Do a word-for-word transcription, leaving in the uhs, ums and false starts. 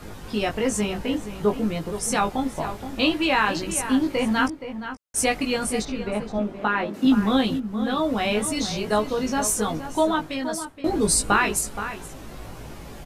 que apresentem documento oficial com foto. Em viagens internacionais, se a criança estiver com pai e mãe, não é exigida autorização. Com apenas um dos pais,